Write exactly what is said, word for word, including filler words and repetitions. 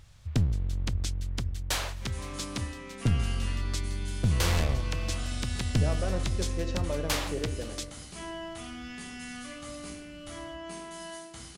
Ya ben açıkçası geçen bayram hiç yere gidemedim.